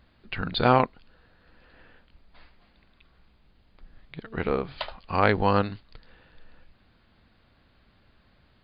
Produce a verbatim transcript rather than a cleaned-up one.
it turns out. Get rid of I one.